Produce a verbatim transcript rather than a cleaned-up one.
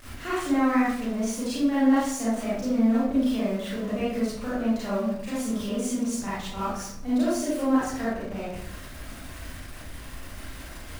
Half an hour after this, the two men left Southampton in an open carriage with the baker's portmanteau, dressing case, and dispatch box, and Joseph Wilmot's carpet bag.